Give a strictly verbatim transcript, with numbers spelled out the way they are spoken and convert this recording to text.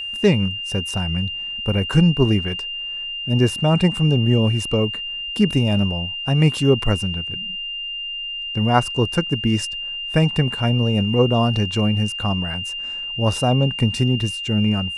"Thing," said Simon, but I couldn't believe it. And dismounting from the mule, he spoke, "Keep the animal. I make you a present of it." The rascal took the beast, thanked him kindly, and rode on to join his comrades, while Simon continued his journey on